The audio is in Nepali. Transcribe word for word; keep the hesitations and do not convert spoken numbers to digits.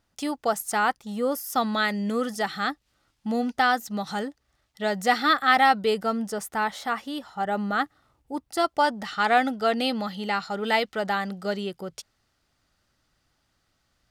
मृत्युपश्चात् यो सम्मान नुरजहाँ, मुमताज महल र जहाँआरा बेगम जस्ता शाही हरममा उच्च पद धारण गर्ने महिलाहरूलाई प्रदान गरिएको थियो।